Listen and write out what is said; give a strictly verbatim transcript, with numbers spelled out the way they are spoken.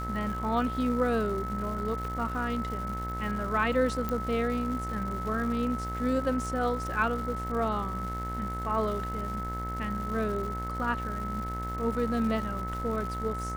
Then on he rode, nor looked behind him, and the riders of the bearings and the wormains drew themselves out of the throng, and followed him, and rode, clattering, over the meadow towards Wulf's